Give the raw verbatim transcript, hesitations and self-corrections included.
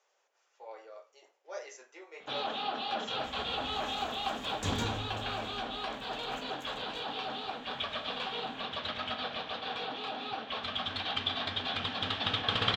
for your in what is a deal maker?